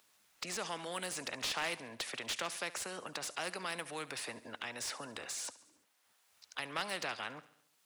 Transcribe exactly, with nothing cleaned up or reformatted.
Diese Hormone sind entscheidend für den Stoffwechsel und das allgemeine Wohlbefinden eines Hundes. Ein Mangel daran